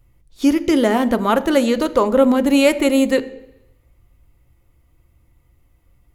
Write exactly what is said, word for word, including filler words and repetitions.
இருட்டுல அந்த மரத்துல ஏதோ தொங்குற மாதிரியே தெரியுது.